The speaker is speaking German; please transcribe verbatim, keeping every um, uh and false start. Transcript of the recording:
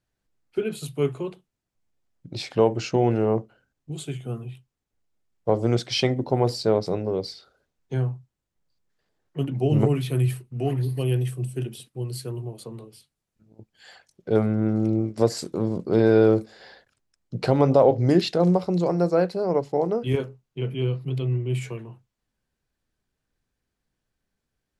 Philips ist Boykott? Ich glaube schon, ja. Wusste ich gar nicht. Aber wenn du es geschenkt bekommen hast, ist ja was anderes. Ja. Und Bohnen hole ich ja nicht, Bohnen holt man ja nicht von Philips. Bohnen ist ja nochmal was anderes. Ähm, was, äh, kann man da auch Milch dran machen, so an der Seite oder vorne? Ja, ja, ja, mit einem Milchschäumer.